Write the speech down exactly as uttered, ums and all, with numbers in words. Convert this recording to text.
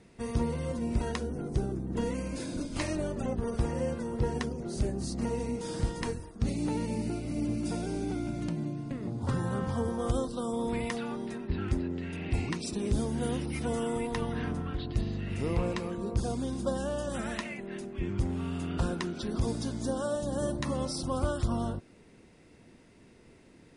I need you home to die and cross my heart.